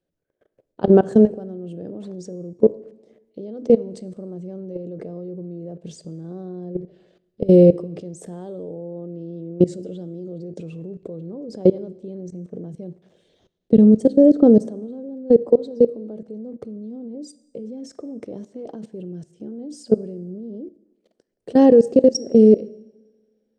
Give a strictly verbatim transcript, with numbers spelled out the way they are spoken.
Al margen de cuando nos vemos en ese grupo, ella no tiene mucha información de lo que hago yo con mi vida personal, eh, con quién salgo, ni mis otros amigos de otros grupos, ¿no? O sea, ella no tiene esa información. Pero muchas veces cuando estamos hablando de cosas y compartiendo opiniones, ella es como que hace afirmaciones sobre mí. Claro, es que eres, eh,